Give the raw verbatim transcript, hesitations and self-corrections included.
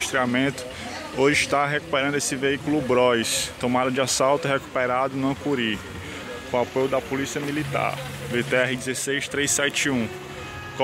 Rastreamento hoje está recuperando esse veículo Bros, tomado de assalto recuperado no Ancuri, com apoio da Polícia Militar, V T R um seis três sete um.